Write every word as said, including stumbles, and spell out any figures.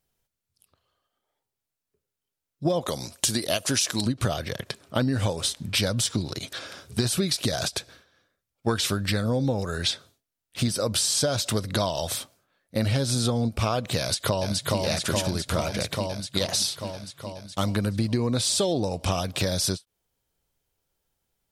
Welcome to the After Schoolie Project. I'm your host, Jeb Schooley. This week's guest works for General Motors. He's obsessed with golf and has his own podcast called yes, the After Schoolie Project. Calms, yes, calms, calms, calms, I'm going to be doing a solo podcast.